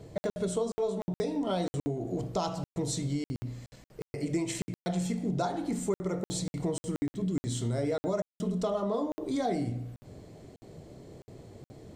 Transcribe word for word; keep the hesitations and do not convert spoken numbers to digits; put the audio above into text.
que as pessoas elas não têm mais o, o tato de conseguir é, identificar a dificuldade que foi para conseguir construir tudo isso, né? E agora que tudo está na mão, e aí?